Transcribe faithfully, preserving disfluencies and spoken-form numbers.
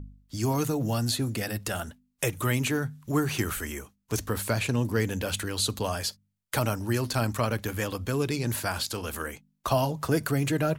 You're the ones who get it done. At Grainger, we're here for you with professional-grade industrial supplies. Count on real-time product availability and fast delivery. Call, click Grainger dot